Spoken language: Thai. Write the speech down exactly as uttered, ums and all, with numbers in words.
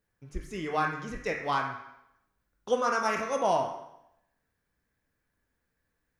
สิบสี่วันถึงยี่สิบเจ็ดวันกรมอนามัยเขาก็บอก